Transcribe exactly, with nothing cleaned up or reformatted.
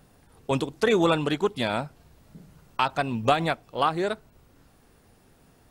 untuk triwulan berikutnya akan banyak lahir